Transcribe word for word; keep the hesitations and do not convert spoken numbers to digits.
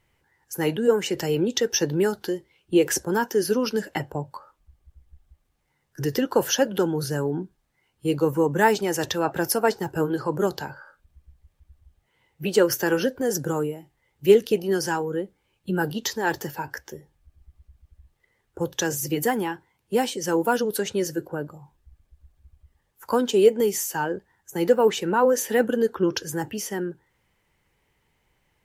znajdują się tajemnicze przedmioty i eksponaty z różnych epok. Gdy tylko wszedł do muzeum, jego wyobraźnia zaczęła pracować na pełnych obrotach. Widział starożytne zbroje, wielkie dinozaury i magiczne artefakty. Podczas zwiedzania Jaś zauważył coś niezwykłego. W kącie jednej z sal znajdował się mały srebrny klucz z napisem